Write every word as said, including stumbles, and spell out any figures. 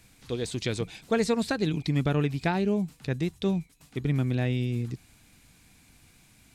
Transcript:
che è successo. Quali sono state le ultime parole di Cairo che ha detto? Che prima me l'hai detto.